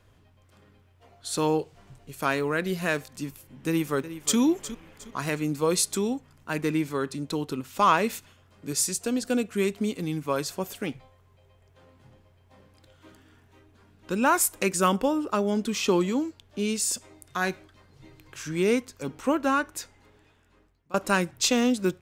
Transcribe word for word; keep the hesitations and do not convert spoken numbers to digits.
So if I already have de delivered two, I have invoice two, I delivered in total five, the system is going to create me an invoice for three. The last example I want to show you is I create a product, but I change the